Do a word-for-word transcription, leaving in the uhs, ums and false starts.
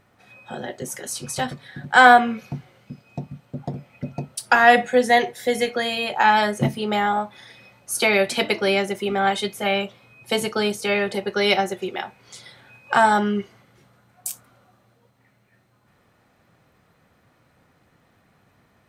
all that disgusting stuff. Um, I present physically as a female, stereotypically as a female, I should say, physically, stereotypically as a female. Um,